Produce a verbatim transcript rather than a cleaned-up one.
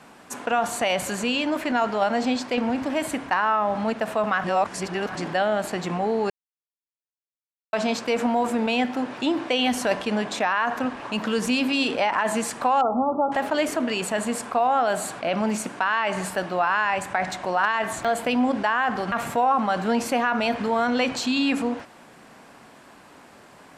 processos. E no final do ano a gente tem muito recital, muita formação de dança, de música. A gente teve um movimento intenso aqui no teatro, inclusive as escolas, eu até falei sobre isso, as escolas é, municipais, estaduais, particulares, elas têm mudado na forma do encerramento do ano letivo.